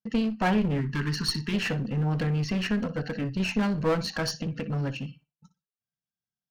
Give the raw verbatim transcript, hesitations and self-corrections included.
He pioneered the resuscitation and modernization of the traditional bronze casting technology.